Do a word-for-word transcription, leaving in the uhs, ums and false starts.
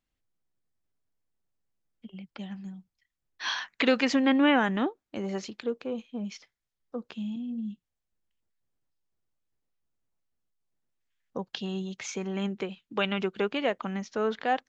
El Eterno. Creo que es una nueva, ¿no? Es así, creo que he visto. Ok, ok, excelente. Bueno, yo creo que ya con esto, Oscar.